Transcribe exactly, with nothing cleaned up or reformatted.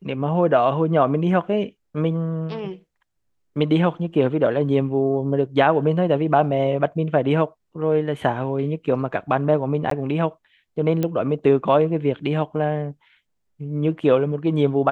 Nếu mà hồi đó hồi nhỏ mình đi học ấy, mình Ừ. mình đi học như kiểu vì đó là nhiệm vụ mà được giao của mình thôi, tại vì ba mẹ bắt mình phải đi học, rồi là xã hội như kiểu mà các bạn bè của mình ai cũng đi học, cho nên lúc đó mình tự coi cái việc đi học là như kiểu là một cái nhiệm vụ